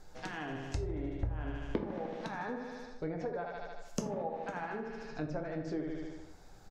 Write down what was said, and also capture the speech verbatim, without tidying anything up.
and three and four and. We're going to take that four and and turn it into